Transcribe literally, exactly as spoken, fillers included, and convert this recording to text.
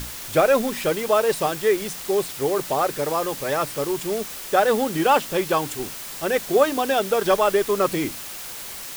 જ્યારે હું શનિવારે સાંજે ઈસ્ટ કોસ્ટ રોડ પાર કરવાનો પ્રયાસ કરું છું ત્યારે હું નિરાશ થઈ જાઉં છું અને કોઈ મને અંદર જવા દેતું નથી.